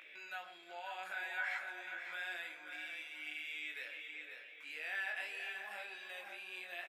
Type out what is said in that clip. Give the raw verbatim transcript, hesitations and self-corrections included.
إن الله يحكم ما يريد. يا أيها الذين